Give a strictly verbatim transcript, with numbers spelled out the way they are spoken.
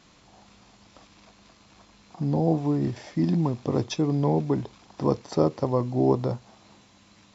новые фильмы про чернобыль двадцатого года